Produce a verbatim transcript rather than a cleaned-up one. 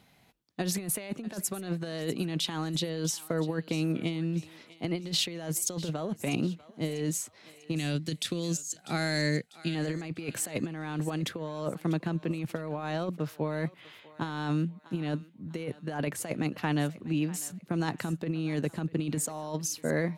I was just going to say, I think that's one of the, you know, challenges for working in an industry that's still developing is, you know, the tools are, you know, there might be excitement around one tool from a company for a while before, um, you know, they, that excitement kind of leaves from that company or the company dissolves for